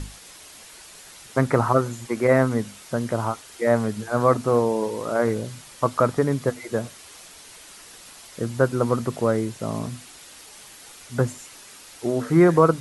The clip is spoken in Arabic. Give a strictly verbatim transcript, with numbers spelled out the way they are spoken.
بنك الحظ جامد، بنك الحظ جامد، انا برضو. ايوه، فكرتني انت بيه ده. البدلة برضو كويس اه. بس وفي برضو